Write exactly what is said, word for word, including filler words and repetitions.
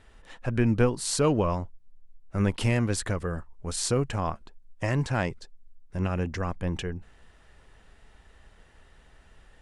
had been built so well, and the canvas cover was so taut and tight that not a drop entered.